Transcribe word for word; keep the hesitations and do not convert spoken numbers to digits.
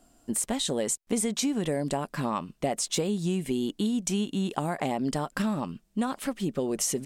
specialist, visit Juvederm dot com. That's J U V E D E R M dot com. Not for people with severe